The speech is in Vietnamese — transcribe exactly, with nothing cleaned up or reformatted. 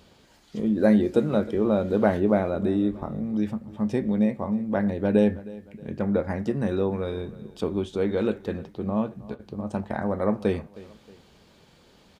Đang dự tính là kiểu là để bàn với bà là đi khoảng đi Phan Thiết Mũi Né khoảng ba ngày ba đêm trong đợt hạn chính này luôn, rồi tôi sẽ gửi lịch trình tụi nó tụi nó tham khảo và nó đóng tiền.